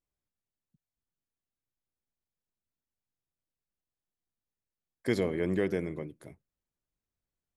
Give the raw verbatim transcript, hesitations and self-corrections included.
그죠? 연결되는 거니까.